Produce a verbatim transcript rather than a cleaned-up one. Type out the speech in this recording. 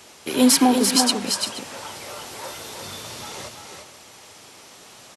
Я не смогу без тебя.